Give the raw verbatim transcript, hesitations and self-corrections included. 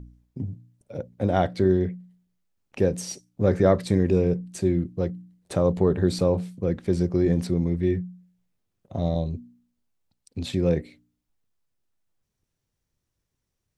an actor gets like the opportunity to to like teleport herself like physically into a movie. Um, and she like